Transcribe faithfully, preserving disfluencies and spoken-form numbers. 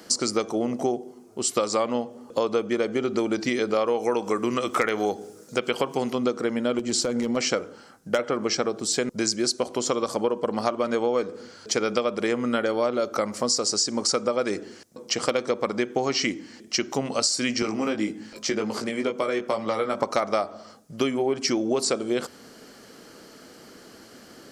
زده کوونکو استادانو او د بیرابیر دولتي ادارو غړو ګډون کړي وو د پیښور پوهنتون د کریمینالوجي څنګه مشر ډاکټر بشارت حسین د اس بي اس پښتو سره د خبرو پر مهال باندې وویل چې دغه دریم نړیواله کانفرنس اساسي مقصد دغه دی چې خلک پر دې پوه شي چې کوم اصلي جرمونه دي چې د مخنیوي لپاره یې پاملرنه پکار ده. دوی وویل چې اووه څلوېښت